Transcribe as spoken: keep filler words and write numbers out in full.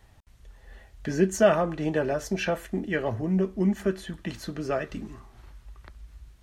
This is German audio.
Besitzer haben die Hinterlassenschaften ihrer Hunde unverzüglich zu beseitigen.